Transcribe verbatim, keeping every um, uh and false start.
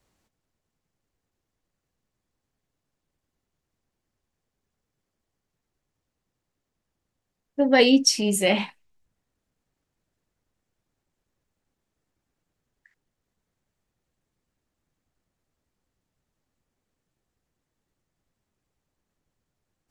तो वही चीज है।